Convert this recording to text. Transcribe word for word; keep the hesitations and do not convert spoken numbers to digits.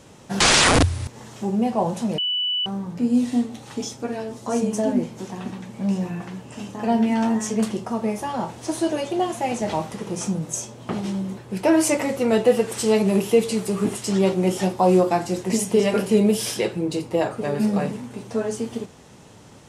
몸매가 엄청 예뻐. 진짜로 예쁘다. 음. 그러면 지금 B컵에서 스스로의 희망 사이즈가 어떻게 되시는지. Victoria's Secret модель чинь яг нэг левчиг зөвхөд чинь яг ингээл гоё гарч ирдэг шүү дээ. Яг тийм л хэмжээтэй байвал гоё. Victoria's Secret